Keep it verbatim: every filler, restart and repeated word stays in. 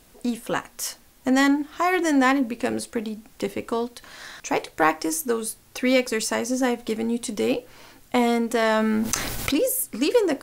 E flat. And then higher than that, it becomes pretty difficult. Try to practice those three exercises I've given you today. And um, please leave in the